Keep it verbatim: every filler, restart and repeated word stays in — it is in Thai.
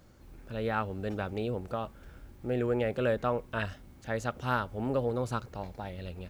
ภรรยาผมเป็นแบบนี้ผมก็ไม่รู้ยังไงก็เลยต้องอ่ะใช้ซักผ้าผมก็คงต้องซักต่อไปอะไรเงี้ย